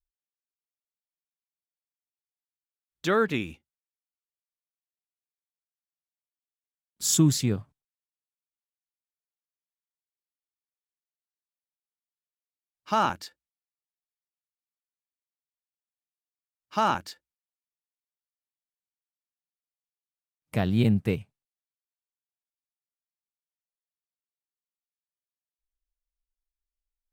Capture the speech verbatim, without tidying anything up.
Dirty. Sucio. Hot. Hot. Caliente.